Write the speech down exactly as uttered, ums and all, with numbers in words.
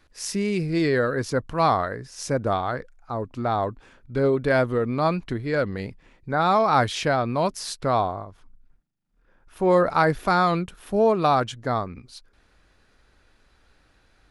"See, here is a prize," said I, out loud, though there were none to hear me. "Now I shall not starve." For I found four large guns,